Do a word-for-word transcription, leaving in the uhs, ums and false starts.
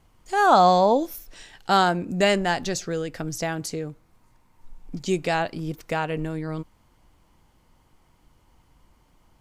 health, um, then that just really comes down to you got, you've got to know your own